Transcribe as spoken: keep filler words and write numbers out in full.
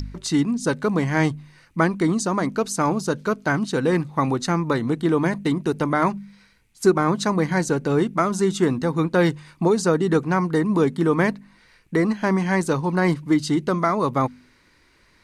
chín, giật cấp mười hai. Bán kính gió mạnh cấp sáu, giật cấp tám trở lên, khoảng một trăm bảy mươi ki lô mét tính từ tâm bão. Dự báo trong mười hai giờ tới, bão di chuyển theo hướng Tây, mỗi giờ đi được năm đến mười ki lô mét. Đến hai mươi hai giờ hôm nay, vị trí tâm bão ở vào